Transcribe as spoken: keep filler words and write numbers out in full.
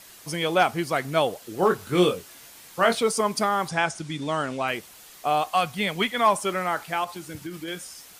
in your lap. He's like, no, we're good. Pressure sometimes has to be learned. Like, uh, again, we can all sit on our couches and do this